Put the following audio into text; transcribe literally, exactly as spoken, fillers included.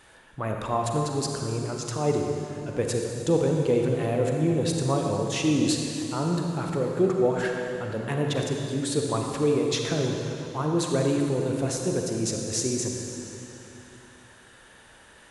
My apartment was clean and tidy. A bit of dubbing gave an air of newness to my old shoes, and after a good wash and an energetic use of my three-inch comb, I was ready for the festivities of the season.